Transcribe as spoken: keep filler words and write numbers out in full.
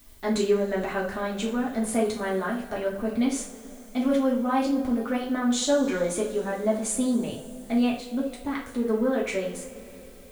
And do you remember how kind you were, and saved my life by your quickness? And when we were riding upon the great man's shoulder as if you had never seen me, and yet looked back through the willow trees?